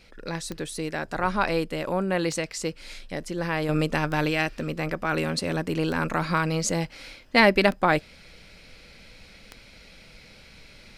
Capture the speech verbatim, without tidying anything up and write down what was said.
lässytys siitä, että raha ei tee onnelliseksi ja että sillähän ei ole mitään väliä, että mitenkä paljon siellä tilillä on rahaa, niin se, se ei pidä paikkaa.